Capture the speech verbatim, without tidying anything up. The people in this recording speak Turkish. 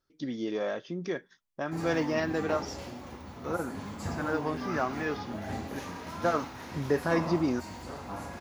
gibi geliyor ya. Çünkü ben böyle genelde biraz zaten senede konuşunca anlıyorsun yani. Biraz detaycı bir insan.